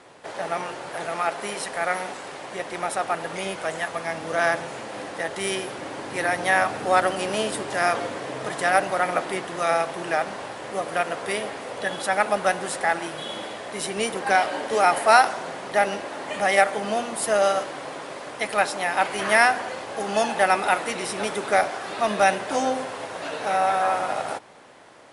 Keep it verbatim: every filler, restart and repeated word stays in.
Dalam, dalam arti sekarang ya di masa pandemi banyak pengangguran. Jadi kiranya warung ini sudah berjalan kurang lebih dua bulan, dua bulan lebih, dan sangat membantu sekali. Di sini juga duafa dan bayar umum seikhlasnya. Artinya umum dalam arti di sini juga membantu uh,